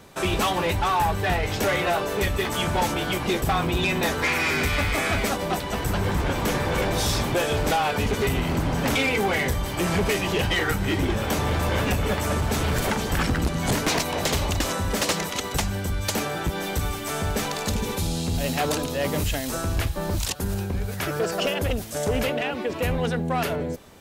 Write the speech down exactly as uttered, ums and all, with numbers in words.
Be on it all day, straight up pimp. If you want me, you can find me in that. That does not need to be anywhere in the video. Hear a video. I didn't have one in the daggum chamber. Because Kevin, we didn't have him because Kevin was in front of us.